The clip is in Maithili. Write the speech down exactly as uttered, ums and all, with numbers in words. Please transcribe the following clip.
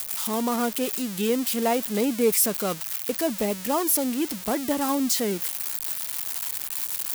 हम अहाँके ई गेम खेलाइत नहि देख सकब। एकर बैकग्राउंड संगीत बड्ड डराओन छैक।